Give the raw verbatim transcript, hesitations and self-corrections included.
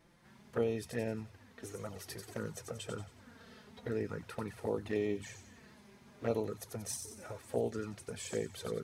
brazed in because the metal's too thin. It's a bunch of really like twenty-four gauge metal that's been uh, folded into the shape, so it